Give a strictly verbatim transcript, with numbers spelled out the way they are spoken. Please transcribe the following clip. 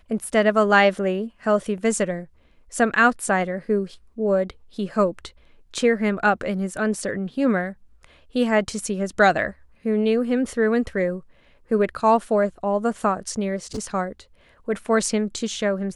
instead of a lively, healthy visitor, some outsider who would, he hoped, cheer him up in his uncertain humor, he had to see his brother, who knew him through and through, who would call forth all the thoughts nearest his heart, would force him to show him